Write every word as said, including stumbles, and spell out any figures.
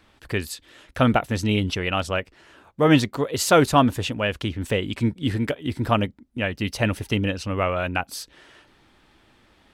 because coming back from this knee injury, and I was like, rowing's a gr- it's so time efficient way of keeping fit. You can you can you can kind of you know do ten or fifteen minutes on a rower, and that's